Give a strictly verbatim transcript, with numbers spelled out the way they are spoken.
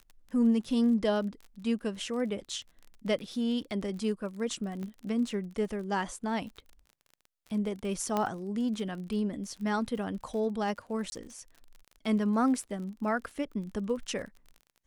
whom the king dubbed Duke of Shoreditch, that he and the Duke of Richmond ventured thither last night, and that they saw a legion of demons mounted on coal-black horses, and amongst them Mark Fytton the butcher,